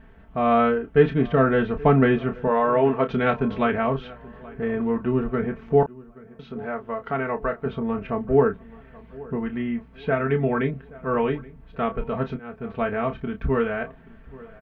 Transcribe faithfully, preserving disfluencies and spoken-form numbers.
Uh, basically started as a fundraiser for our own Hudson Athens Lighthouse, and what we'll do is we're going to hit four and have uh, continental breakfast and lunch on board, where we leave Saturday morning early, stop at the Hudson Athens Lighthouse, get a tour of that.